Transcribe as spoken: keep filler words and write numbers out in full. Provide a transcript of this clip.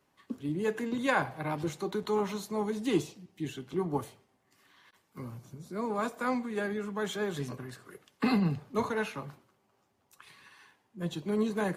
Привет, Илья, рада, что ты тоже снова здесь, пишет Любовь. Вот. У вас там, я вижу, большая жизнь происходит. Ну, хорошо. Значит, ну, не знаю,